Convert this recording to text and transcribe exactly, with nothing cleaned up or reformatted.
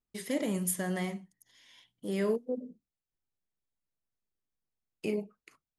diferença, né? Eu, eu